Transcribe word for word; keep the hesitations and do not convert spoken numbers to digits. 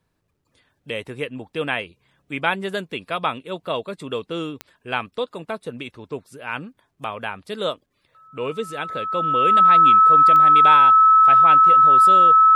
Để thực hiện mục tiêu này, Ủy ban Nhân dân tỉnh Cao Bằng yêu cầu các chủ đầu tư làm tốt công tác chuẩn bị thủ tục dự án, bảo đảm chất lượng. Đối với dự án khởi công mới năm hai nghìn không trăm hai mươi ba, phải hoàn thiện hồ sơ